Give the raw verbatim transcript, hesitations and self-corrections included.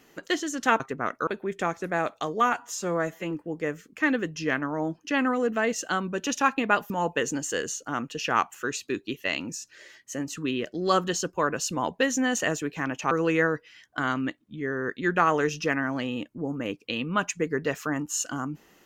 But this is a topic about earthquake we've talked about a lot, so I think we'll give kind of a general general advice, um, but just talking about small businesses um, to shop for spooky things. Since we love to support a small business, as we kind of talked earlier, um, your your dollars generally will make a much bigger difference um,